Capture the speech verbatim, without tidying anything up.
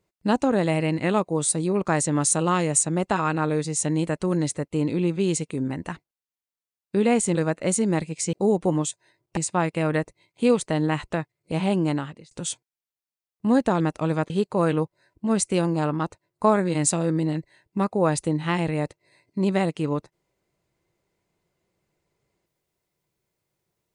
Nature-lehden elokuussa julkaisemassa laajassa meta-analyysissä niitä tunnistettiin yli viisikymmentä. Yleisin olivat esimerkiksi uupumus, vaikeudet, hiusten lähtö ja hengenahdistus. Muita ongelmat olivat hikoilu, muistiongelmat, korvien soiminen, makuaistin häiriöt, nivelkivut,